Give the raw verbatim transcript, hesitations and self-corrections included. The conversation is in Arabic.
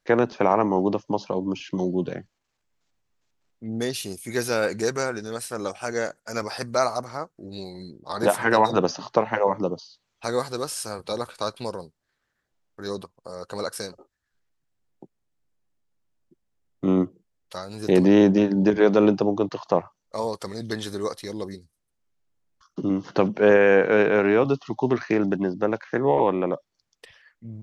كانت في العالم موجودة في مصر أو مش موجودة يعني. ماشي، في كذا اجابه، لان مثلا لو حاجه انا بحب العبها لا، وعارفها حاجة واحدة جدا. بس، اختار حاجة واحدة بس. حاجه واحده بس هبقى لك تعالى اتمرن رياضه، آه كمال اجسام. امم تعالى ننزل هي دي تمرين. دي دي الرياضة اللي أنت ممكن تختارها. اه تمرين بنج دلوقتي، يلا بينا. مم. طب آه، آه، رياضة ركوب الخيل بالنسبة لك حلوة ولا لا؟